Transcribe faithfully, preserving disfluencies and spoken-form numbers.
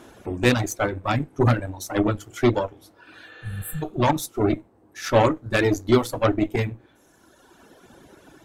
So then I started buying two hundred milliliters. I went through three bottles. Mm-hmm. Long story short, that is, Dior Sauvage became